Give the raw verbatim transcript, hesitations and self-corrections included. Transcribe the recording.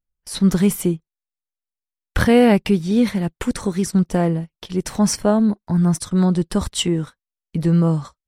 sont dressés, prêts à accueillir la poutre horizontale qui les transforme en instruments de torture et de mort.